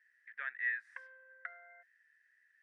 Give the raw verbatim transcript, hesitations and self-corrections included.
you've done is